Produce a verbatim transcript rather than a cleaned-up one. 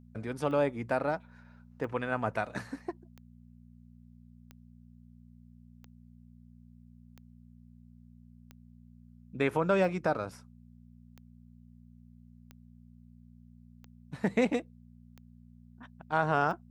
canción solo de guitarra te ponen a matar. De fondo había guitarras. Ajá.